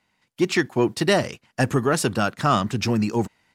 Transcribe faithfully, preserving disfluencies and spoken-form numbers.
Get your quote today at Progressive dot com to join the over